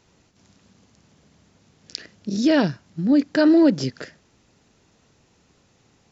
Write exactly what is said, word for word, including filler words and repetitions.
я мой комодик